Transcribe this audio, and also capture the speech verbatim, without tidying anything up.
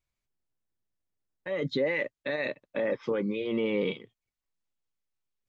Eh, c'è, eh, eh, Fognini,